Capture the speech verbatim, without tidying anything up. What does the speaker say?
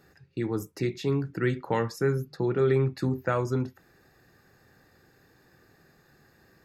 He was teaching three courses totaling two thousand